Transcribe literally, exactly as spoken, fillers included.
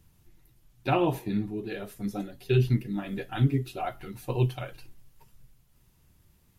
Daraufhin wurde er von seiner Kirchengemeinde angeklagt und verurteilt.